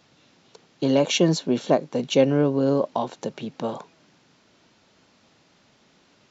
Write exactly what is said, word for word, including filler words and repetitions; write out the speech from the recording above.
elections reflect the general will of the people